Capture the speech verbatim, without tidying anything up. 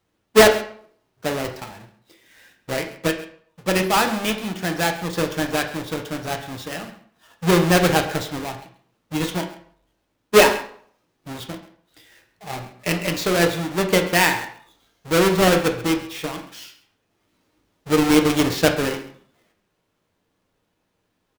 Yep, the right time, right? But but if I'm making transactional sale, transactional sale, transactional sale, you'll never have customer locking. You just won't. Yeah, you just won't. Um, and, and so as you look at that, those are the big chunks that enable you to separate